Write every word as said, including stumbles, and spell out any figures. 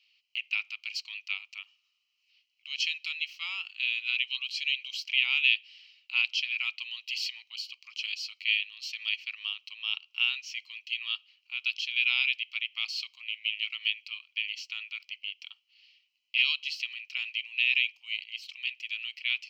è data per scontata. duecento anni fa eh, la rivoluzione industriale ha accelerato moltissimo questo processo che non si è mai fermato, ma anzi continua ad accelerare di pari passo con il miglioramento degli standard di vita. E oggi stiamo entrando in un'era in cui gli strumenti da noi creati